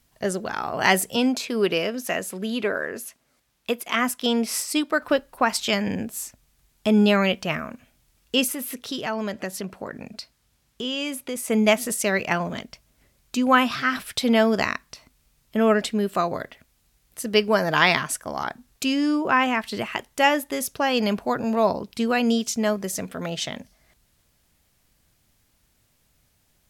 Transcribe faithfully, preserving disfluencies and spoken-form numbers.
as well. As intuitives, as leaders, it's asking super quick questions and narrowing it down. Is this the key element that's important? Is this a necessary element? Do I have to know that in order to move forward? It's a big one that I ask a lot. Do I have to, does this play an important role? Do I need to know this information?